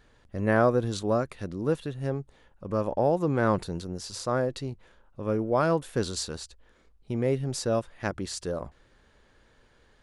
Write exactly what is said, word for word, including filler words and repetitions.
And now that his luck had lifted him above all the mountains in the society of a wild physicist, he made himself happy still.